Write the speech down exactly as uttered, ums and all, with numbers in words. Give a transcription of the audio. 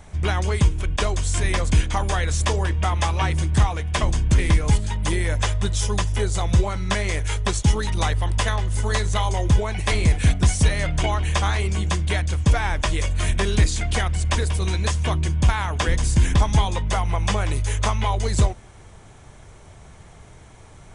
Blind waiting for dope sales. I write a story about my life and call it coattails. Yeah, the truth is I'm one man. The street life, I'm counting friends all on one hand. The sad part, I ain't even got to five yet, unless you count this pistol and this fucking Pyrex. I'm all about my money, I'm always on